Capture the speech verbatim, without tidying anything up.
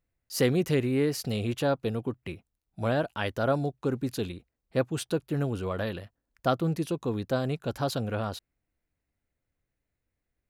सॅमिथेरिये स्नेहिचा पेनकुट्टी, म्हळ्यार आयतारा मोग करपी चली, हें पुस्तक तिणें उजवाडायलें, तातूंत तिचो कविता आनी कथासंग्रह आसा.